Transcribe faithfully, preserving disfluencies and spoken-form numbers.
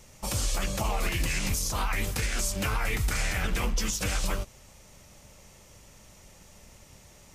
I'm falling inside this nightmare. Don't you step